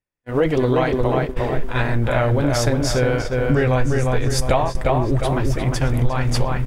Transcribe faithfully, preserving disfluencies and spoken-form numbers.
a regular light bulb, and uh, when the sensor realizes that it's dark, it will automatically turn the light on.